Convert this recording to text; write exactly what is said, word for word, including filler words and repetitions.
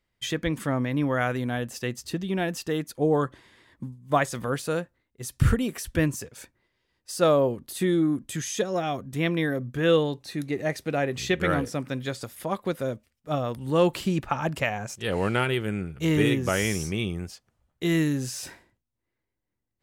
shipping from anywhere out of the United States to the United States or vice versa is pretty expensive. So to to shell out damn near a bill to get expedited shipping right. on something just to fuck with a uh, low-key podcast. Yeah, we're not even is, big by any means. Is